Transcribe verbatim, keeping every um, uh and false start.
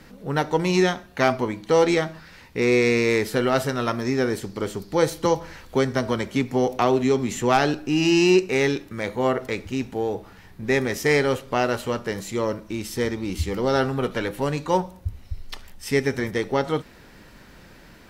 una comida, Campo Victoria, eh, se lo hacen a la medida de su presupuesto, cuentan con equipo audiovisual y el mejor equipo de meseros para su atención y servicio. Le voy a dar el número telefónico, siete treinta y cuatro